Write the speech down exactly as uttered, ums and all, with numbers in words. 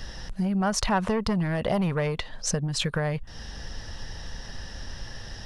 "They must have their dinner at any rate," said Mister Grey.